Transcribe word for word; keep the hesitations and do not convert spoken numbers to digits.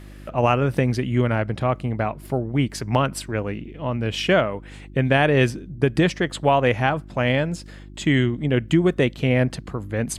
a lot of the things that you and I have been talking about for weeks, months really on this show. And that is the districts, while they have plans to, you know, do what they can to prevent